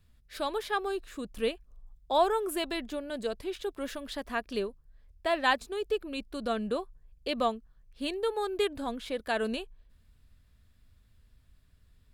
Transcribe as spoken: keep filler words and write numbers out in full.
সমসাময়িক সূত্রে অওরঙ্গজেবের জন্য যথেষ্ট প্রশংসা থাকলেও তার রাজনৈতিক মৃত্যুদণ্ড এবং হিন্দু মন্দির ধ্বংসের কারণে